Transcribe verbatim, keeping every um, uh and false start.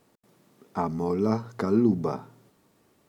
Amollah Kaluba